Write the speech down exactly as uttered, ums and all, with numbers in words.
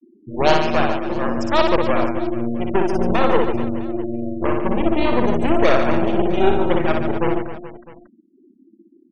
Watch that. And on top of that, he puts melody. But for me to be able to do that, I need to be able to have the hook.